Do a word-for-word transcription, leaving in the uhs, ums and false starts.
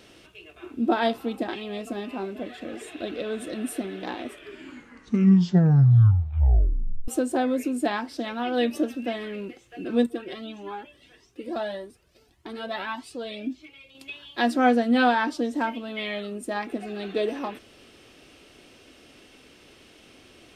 But I freaked out anyways when I found the pictures. Like, it was insane, guys. Obsessed I was with Ashley. I'm not really obsessed with them, with them anymore because I know that Ashley, as far as I know, Ashley is happily married and Zach is in a good health.